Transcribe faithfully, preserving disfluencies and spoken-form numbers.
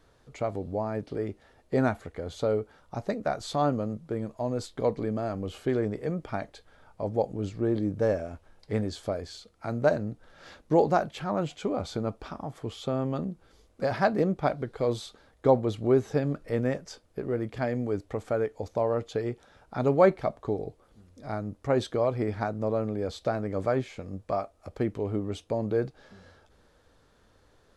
travelled widely in Africa. So I think that Simon, being an honest, godly man, was feeling the impact of what was really there in his face, and then brought that challenge to us in a powerful sermon. It had impact because God was with him in it. It really came with prophetic authority and a wake-up call. And praise God, he had not only a standing ovation, but a people who responded.